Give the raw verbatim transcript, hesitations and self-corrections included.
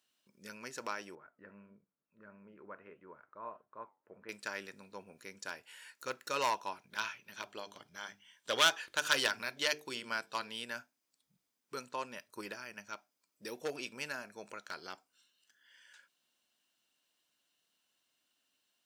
ยังไม่สบายอยู่อ่ะยังยังมีอุบัติเหตุอยู่อ่ะก็ก็ผมเกรงใจเรียนตรงๆผมเกรงใจก็ก็รอก่อนได้นะครับรอก่อนได้แต่ว่าถ้าใครอยากนัดแยกคุยมาตอนนี้นะเบื้องต้นเนี่ยคุยได้นะครับเดี๋ยวคงอีกไม่นานคงประกาศรับ